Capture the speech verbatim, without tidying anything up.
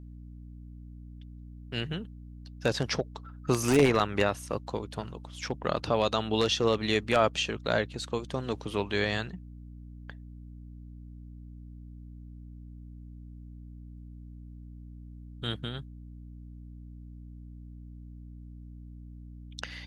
Hı hı. Zaten çok hızlı yayılan bir hastalık covid on dokuz. Çok rahat havadan bulaşılabiliyor. Bir hapşırıkla herkes covid on dokuz oluyor yani. Hı hı.